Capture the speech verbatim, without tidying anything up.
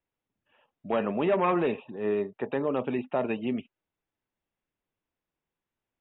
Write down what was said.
Bueno, muy amable. Eh, que tenga una feliz tarde, Jimmy.